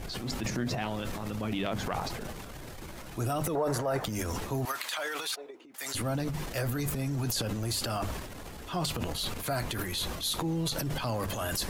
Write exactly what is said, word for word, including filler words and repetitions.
This was the true talent on the Mighty Ducks roster. Without the ones like you, who work tirelessly to keep things running, everything would suddenly stop. Hospitals, factories, schools, and power plants.